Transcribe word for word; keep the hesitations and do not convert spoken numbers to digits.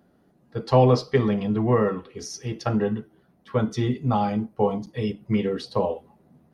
The tallest building in the world is eight hundred twenty-nine point eight meters tall.